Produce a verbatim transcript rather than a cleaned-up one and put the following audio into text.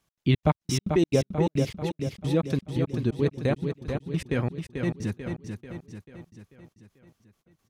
Il participe également à plusieurs télévisions de western différents réalisateurs.